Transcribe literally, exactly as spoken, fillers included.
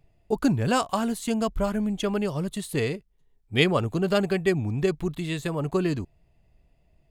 ఒక నెల ఆలస్యంగా ప్రారంభించామని ఆలోచిస్తే, మేం అనుకున్న దానికంటే ముందే పూర్తి చేసాం అనుకోలేదు.